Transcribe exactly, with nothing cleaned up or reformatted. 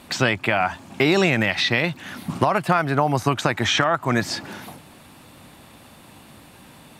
Looks like uh, alien-ish, eh? A lot of times it almost looks like a shark when it's